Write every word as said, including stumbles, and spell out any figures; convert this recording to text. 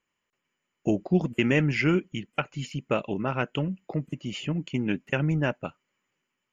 Au cours des mêmes Jeux, il participa au marathon, compétition qu'il ne termina pas.